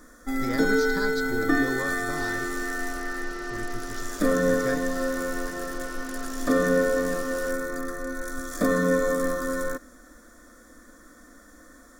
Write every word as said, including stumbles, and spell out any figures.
the average tax bill will go up by twenty-two percent. Okay?